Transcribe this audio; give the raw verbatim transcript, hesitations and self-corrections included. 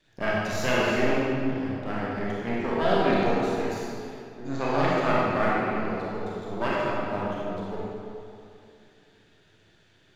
And to sell you and buying newspaper, all these books, it's there's a lifetime value in those books. There's a lifetime knowledge in those books.